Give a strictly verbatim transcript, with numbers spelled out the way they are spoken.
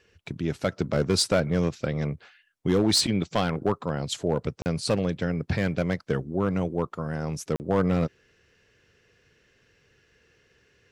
could be affected by this, that, and the other thing. And we always seem to find workarounds for it. But then suddenly during the pandemic, there were no workarounds. There were none.